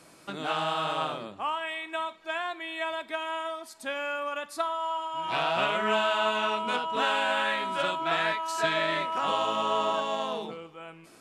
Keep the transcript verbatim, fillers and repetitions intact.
No. I knocked them yellow girls two at a time around the plains of Mexico.